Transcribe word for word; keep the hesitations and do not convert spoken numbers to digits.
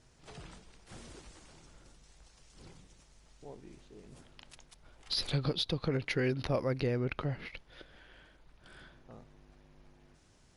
What have you seen? Said I got stuck on a tree and thought my game had crashed.